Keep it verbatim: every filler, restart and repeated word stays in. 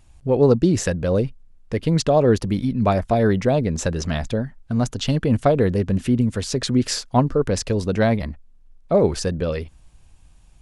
"What will it be?" said Billy. "The king's daughter is to be eaten by a fiery dragon," said his master, "unless the champion fighter they've been feeding for six weeks on purpose kills the dragon." "Oh," said Billy.